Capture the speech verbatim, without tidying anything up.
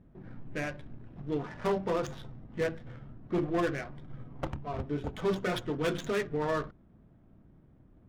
that will help us get good word out. Uh, there's a Toastmaster website where our